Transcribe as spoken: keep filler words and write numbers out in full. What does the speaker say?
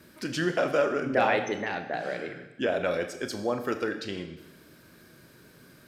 Did you have that written? No, down? I didn't have that ready. Yeah, no, it's it's one for thirteen.